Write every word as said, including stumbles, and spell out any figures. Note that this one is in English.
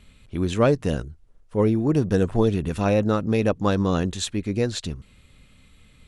He was right then, for he would have been appointed if I had not made up my mind to speak against him.